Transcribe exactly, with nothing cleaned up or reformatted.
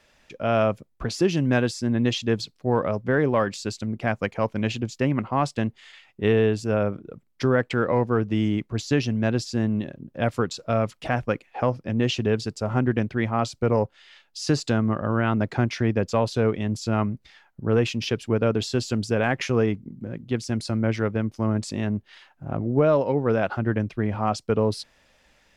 of precision medicine initiatives for a very large system, the Catholic Health Initiatives. Damon Hostin is uh, director over the precision medicine efforts of Catholic Health Initiatives. It's a one hundred three hospital system around the country that's also in some relationships with other systems that actually gives him some measure of influence in uh, well over that one hundred three hospitals.